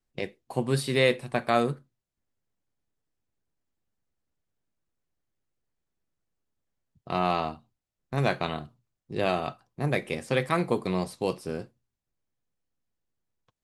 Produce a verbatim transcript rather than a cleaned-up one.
え、拳で戦う？ああー、なんだかな。じゃあ、なんだっけそれ韓国のスポーツ？